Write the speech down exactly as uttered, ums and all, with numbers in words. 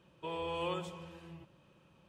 Dios.